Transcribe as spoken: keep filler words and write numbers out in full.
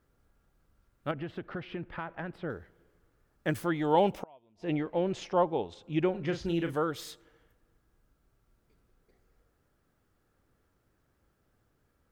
Not just a Christian pat answer. And for your own problems and your own struggles, you don't just need a verse.